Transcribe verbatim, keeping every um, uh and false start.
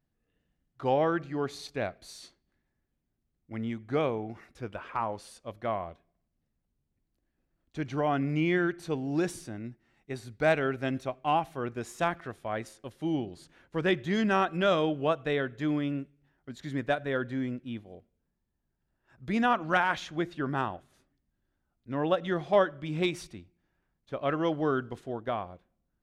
Guard your steps when you go to the house of God. To draw near to listen is better than to offer the sacrifice of fools, for they do not know what they are doing, or excuse me, that they are doing evil. Be not rash with your mouth, nor let your heart be hasty to utter a word before God.